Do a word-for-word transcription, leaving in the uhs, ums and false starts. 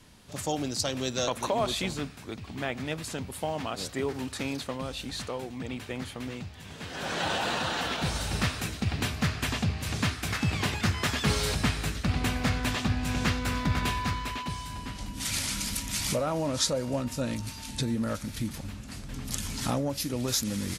performing the same way that... Of that course, she's a, a magnificent performer. I yeah. steal routines from her. She stole many things from me. But I want to say one thing to the American people. I want you to listen to me.